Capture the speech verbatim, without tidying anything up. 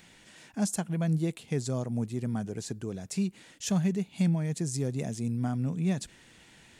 از تقریباً یک هزار مدیر مدارس دولتی شاهد حمایت زیادی از این ممنوعیت